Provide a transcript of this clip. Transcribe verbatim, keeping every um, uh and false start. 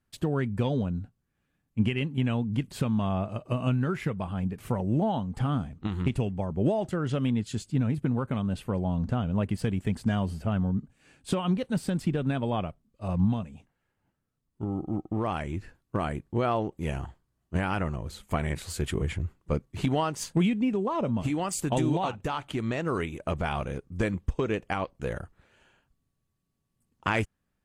story going and get in, you know, get some uh, inertia behind it for a long time. Mm-hmm. He told Barbara Walters. I mean, it's just, you know, he's been working on this for a long time. And like you said, he thinks now's the time. Where, so I'm getting a sense he doesn't have a lot of uh, money. R- right, right. Well, yeah. Yeah, I don't know his financial situation, but he wants... Well, you'd need a lot of money. He wants to a do lot. a documentary about it, then put it out there. I